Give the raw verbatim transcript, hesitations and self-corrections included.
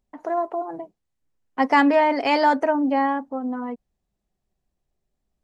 ¿La prueba por dónde? A cambio el, el otro ya, pues no.